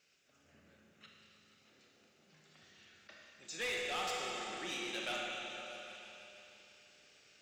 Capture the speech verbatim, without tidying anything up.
In today's gospel, we read about